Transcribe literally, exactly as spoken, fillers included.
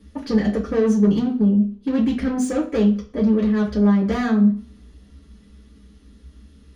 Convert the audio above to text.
Often at the close of an evening he would become so faint that he would have to lie down.